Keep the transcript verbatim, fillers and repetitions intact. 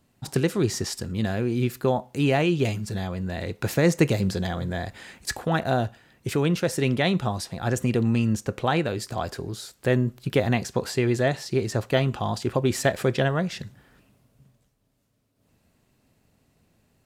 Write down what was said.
delivery system. You know, you've got E A games are now in there, Bethesda games are now in there. It's quite a, if you're interested in Game Pass, I just need a means to play those titles, then you get an Xbox Series S, you get yourself Game Pass, you're probably set for a generation.